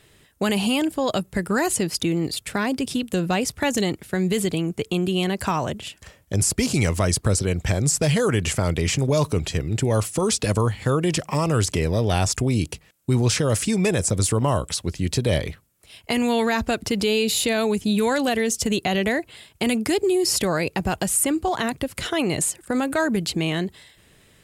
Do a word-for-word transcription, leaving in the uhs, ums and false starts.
when a handful of progressive students tried to keep the vice president from visiting the Indiana college. And speaking of Vice President Pence, the Heritage Foundation welcomed him to our first ever Heritage Honors Gala last week. We will share a few minutes of his remarks with you today. And we'll wrap up today's show with your letters to the editor and a good news story about a simple act of kindness from a garbage man.